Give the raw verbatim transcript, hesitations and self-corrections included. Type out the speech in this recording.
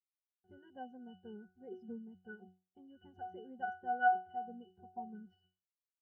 Failure doesn't matter, grades don't matter, and you can succeed without stellar academic performance.